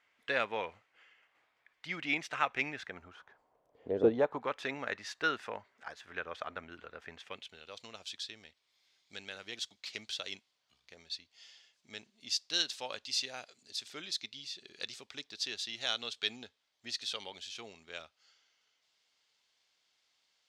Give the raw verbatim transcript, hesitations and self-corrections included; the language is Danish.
der, hvor de er jo de eneste, der har pengene, skal man huske. Ja, så jeg kunne godt tænke mig, at i stedet for, nej, selvfølgelig er der også andre midler, der findes fondsmidler, der er også nogen, der har haft succes med, men man har virkelig skulle kæmpe sig ind, kan man sige. Men i stedet for, at de siger, at selvfølgelig skal de, er de forpligtet til at sige, her er noget spændende, vi skal som organisation være